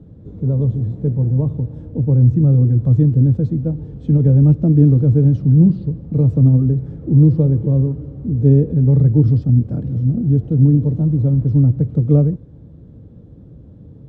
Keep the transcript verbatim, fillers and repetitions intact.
que la dosis esté por debajo o por encima de lo que el paciente necesita, sino que además también lo que hacen es un uso razonable, un uso adecuado de los recursos sanitarios, ¿no? Y esto es muy importante y saben que es un aspecto clave.